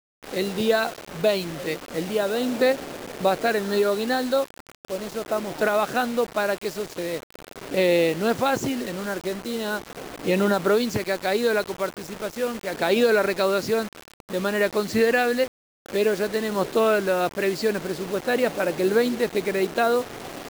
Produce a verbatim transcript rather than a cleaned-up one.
el día veinte. El día veinte va a estar el medio aguinaldo, con eso estamos trabajando para que eso se dé. Eh, no es fácil en una Argentina y en una provincia que ha caído la coparticipación, que ha caído la recaudación de manera considerable, pero ya tenemos todas las previsiones presupuestarias para que el veinte esté acreditado